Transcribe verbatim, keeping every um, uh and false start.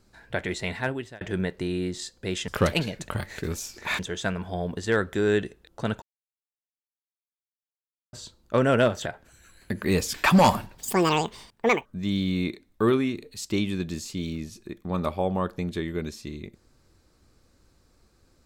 Doctor Hussain, how do we decide to admit these patients? Correct. Dang it. Correct. Yes. Or send them home? Is there a good clinical? Oh no, no, it's not. Yes. Come on. Remember, the early stage of the disease, one of the hallmark things that you're going to see